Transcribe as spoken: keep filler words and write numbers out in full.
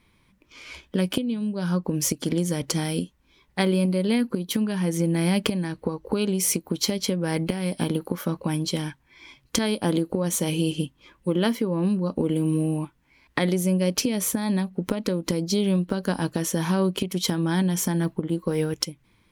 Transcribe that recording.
Lakini mbwa hakumsikiliza tai. Aliendelea kuichunga hazina yake na kwa kweli siku chache baadaye alikufa kwa njaa. Tai alikuwa sahihi. Ulafi wa mbwa ulimuua. Alizingatia sana kupata utajiri mpaka akasahau kitu cha maana sana kuliko yote.